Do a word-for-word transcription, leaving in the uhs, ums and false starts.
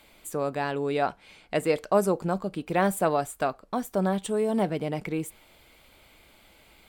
szolgálója. Ezért azoknak, akik rászavaztak, azt tanácsolja, ne vegyenek részt